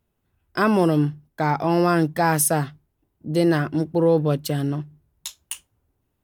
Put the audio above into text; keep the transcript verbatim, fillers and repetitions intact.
Amụrụ m ka ọnwa nke asaa dị na mkpụrụ ụbọchị anọ.